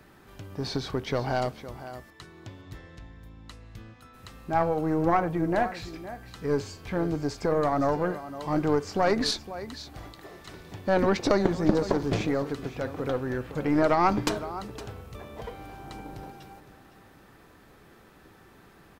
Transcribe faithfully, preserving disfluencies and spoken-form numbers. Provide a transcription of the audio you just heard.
This is what you'll have. Now what we want to do next is turn the distiller on over onto its legs. And we're still using this as a shield to protect whatever you're putting it on.